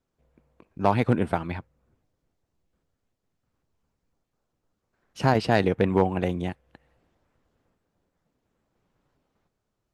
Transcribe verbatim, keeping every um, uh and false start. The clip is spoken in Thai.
ร้องให้คนอื่นฟังไหมครับใช่ใช่หรือเป็นวงอะไรอย่างเงี้ย